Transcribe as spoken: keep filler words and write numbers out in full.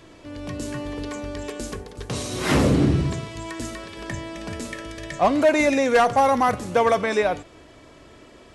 ಅಂಗಡಿಯಲ್ಲಿ ವ್ಯಾಪಾರ ಮಾಡುತ್ತಿದ್ದವಳ ಮೇಲೆ